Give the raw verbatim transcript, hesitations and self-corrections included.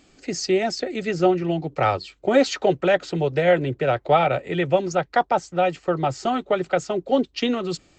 eficiência e visão de longo prazo. Com este complexo moderno em Piraquara, elevamos a capacidade de formação e qualificação contínua dos